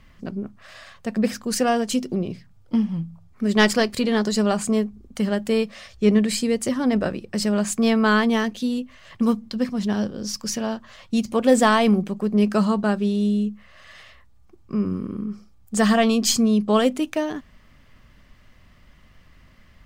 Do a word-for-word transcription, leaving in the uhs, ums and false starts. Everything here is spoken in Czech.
na dno, tak bych zkusila začít u nich. Mm-hmm. Možná člověk přijde na to, že vlastně tyhle ty jednodušší věci ho nebaví a že vlastně má nějaký, nebo to bych možná zkusila jít podle zájmu, pokud někoho baví mm, zahraniční politika.